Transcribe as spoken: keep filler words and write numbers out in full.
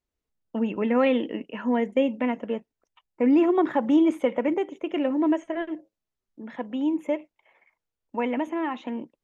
وي- واللي هو ال- هو ازاي اتبنى؟ طب يا- طب ليه هم مخبيين السر؟ طب انت تفتكر لو هم مثلا مخبيين سر، ولا مثلا عشان